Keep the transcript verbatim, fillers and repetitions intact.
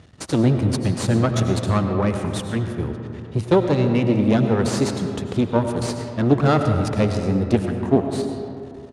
Mister Lincoln spent so much of his time away from Springfield, he felt that he needed a younger assistant to keep office and look after his cases in the different courts.